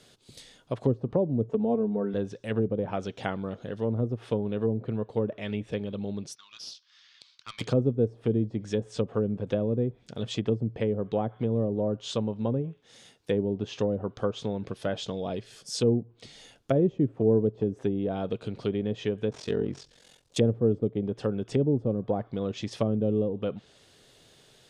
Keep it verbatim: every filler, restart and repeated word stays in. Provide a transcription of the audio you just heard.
Of course, the problem with the modern world is everybody has a camera, everyone has a phone, everyone can record anything at a moment's notice. And because of this, footage exists of her infidelity, and if she doesn't pay her blackmailer a large sum of money, they will destroy her personal and professional life. So, by issue four, which is the uh, the concluding issue of this series, Jennifer is looking to turn the tables on her blackmailer. She's found out a little bit